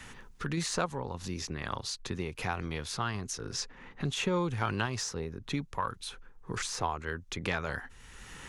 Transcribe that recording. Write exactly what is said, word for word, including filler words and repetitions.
produced several of these nails to the Academy of Sciences and showed how nicely the two parts were soldered together.